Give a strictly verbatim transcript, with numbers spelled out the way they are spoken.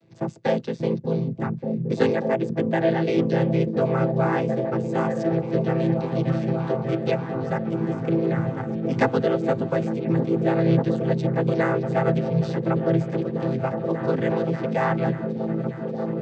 Fa specie se impunita, bisogna far rispettare la legge, ha detto, ma guai se passasse un atteggiamento violento e di accusata indiscriminata. Il capo dello Stato poi stigmatizza la legge sulla cittadinanza, la definisce troppo restrittiva, occorre modificarla.